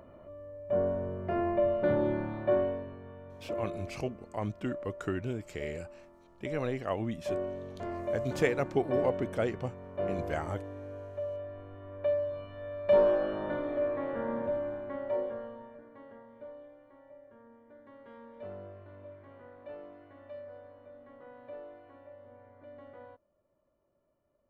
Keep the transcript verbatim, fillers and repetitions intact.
Ånden tro omdøber kønnede kager. Det kan man ikke afvise. At den taler på ord og begreber en værk.